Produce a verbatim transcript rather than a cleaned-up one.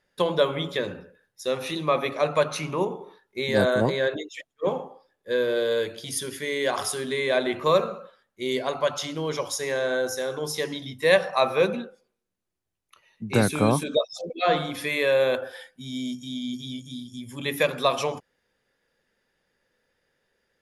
Temps d'un week-end. C'est un film avec Al Pacino et un, D'accord. et un étudiant euh, qui se fait harceler à l'école. Et Al Pacino, genre, c'est un, c'est un ancien militaire aveugle. Et ce, D'accord. ce garçon-là, il fait, euh, il, il, il, il voulait faire de l'argent